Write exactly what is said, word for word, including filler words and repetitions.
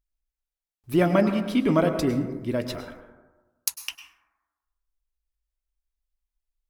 Dhiang' manigi kido marateng' gi rachar.